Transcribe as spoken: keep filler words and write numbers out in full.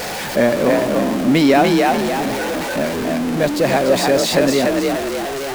Eh, Mia, Mia. Mötte här och så jag känner igen